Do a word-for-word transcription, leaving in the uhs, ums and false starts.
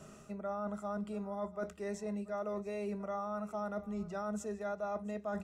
इमरान खान की मोहब्बत कैसे निकालोगे? इमरान खान अपनी जान से ज़्यादा अपने पाकिस्तान